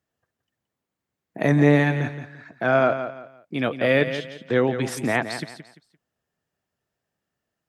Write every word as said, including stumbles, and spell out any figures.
And then, uh, you know, edge, there will be snaps.